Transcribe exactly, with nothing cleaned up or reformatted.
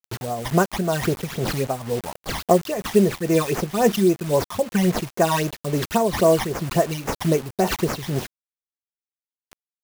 as well. Maximise the efficiency of our robot. Our objective in this video is to provide you with the most comprehensive guide on these power sources and techniques to make the best decisions